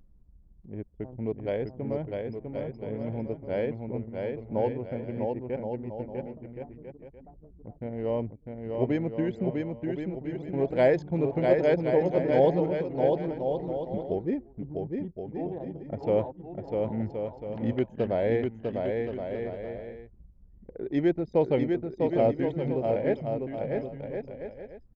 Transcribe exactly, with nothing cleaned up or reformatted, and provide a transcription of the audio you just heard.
Ich habe gesagt hundertdreißig einmal, dreißig einmal, hundertdreißig, hundertdreißig, Nadelfein, Nadelfein, okay, ja, ja. Probieren wir Düsen, probieren wir Düsen, hundertdreißig, hundertfünfunddreißig, Nadeln, Nadeln, Nadeln, Probi, Probi, Probi, also, also, ich würde dabei, ich würde dabei, dabei, ich würde das so sagen, ich würde das so sagen, hundertdreißig, hundertdreißig,